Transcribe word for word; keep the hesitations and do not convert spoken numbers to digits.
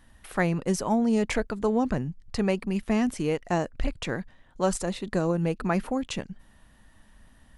frame is only a trick of the woman to make me fancy it a picture, lest I should go and make my fortune.